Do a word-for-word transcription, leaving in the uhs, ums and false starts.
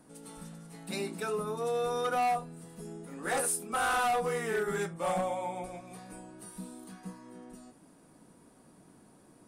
Take a load off and rest my weary bones.